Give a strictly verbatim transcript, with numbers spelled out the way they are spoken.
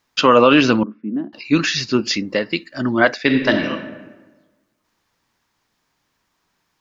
Sobredosis de morfina i un substitut sintètic anomenat fentanil.